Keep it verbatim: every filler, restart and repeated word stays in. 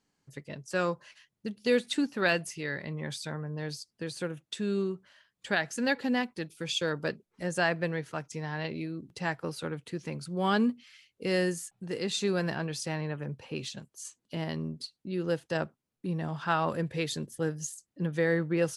significant. So th- there's two threads here in your sermon. There's there's sort of two tracks, and they're connected for sure. But as I've been reflecting on it, you tackle sort of two things. One is the issue and the understanding of impatience. And you lift up, you know, how impatience lives in a very real